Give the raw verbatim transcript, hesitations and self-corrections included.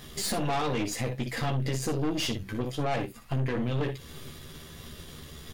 Somalis had become disillusioned with life under military